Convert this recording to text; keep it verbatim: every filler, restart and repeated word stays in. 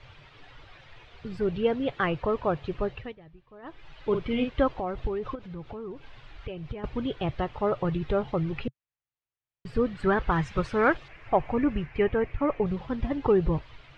যদি আমি আয়কৰ কৰ্তৃপক্ষই দাবী কৰা অতিৰিক্ত কৰ পৰিশোধ নকৰোঁ তেন্তে আপুনি এটা কৰ অডিটৰ সন্মুখীন য'ত যোৱা পাঁচ বছৰৰ সকলো বিত্তীয় তথ্যৰ অনুসন্ধান কৰিব।